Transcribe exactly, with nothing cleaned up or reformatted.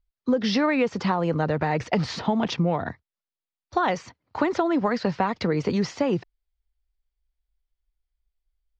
luxurious Italian leather bags, and so much more. Plus, Quince only works with factories that use safe